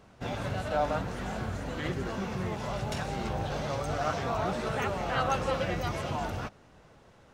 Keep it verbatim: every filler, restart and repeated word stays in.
Stellen.